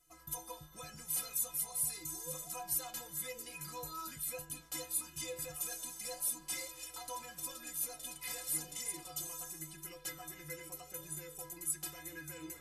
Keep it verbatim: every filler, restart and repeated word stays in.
Ouais, nouvelles avancées, va ça mauvais négo. Lui fait tout tête souquée, fait fait tout tête souquée. Attends même femme, lui fait tout crête souquée. Quand tu m'as tapé, mais qui fait l'autre, t'as levé les fonds, t'as fait des efforts pour musique, t'as levé les